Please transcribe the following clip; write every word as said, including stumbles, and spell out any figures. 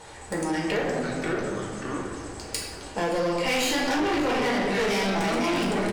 Reminder, uh, the location, I'm going to go ahead and put in my name.